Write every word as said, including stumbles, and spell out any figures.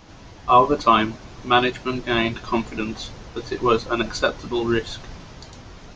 Over time, management gained confidence that it was an acceptable risk.